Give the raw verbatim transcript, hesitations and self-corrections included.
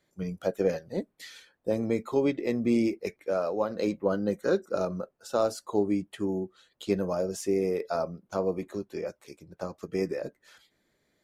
meaning පැතිරෙන්නේ. දැන් මේ COVID N B one eighty-one එක um, SARS C o V two කියන වෛරසයේ um, තව විකෘතියක්, ඒකින් තව ප්‍රභේදයක්.